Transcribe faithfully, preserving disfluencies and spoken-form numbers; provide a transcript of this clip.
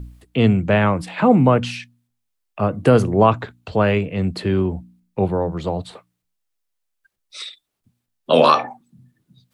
in balance, how much uh, does luck play into overall results? A lot.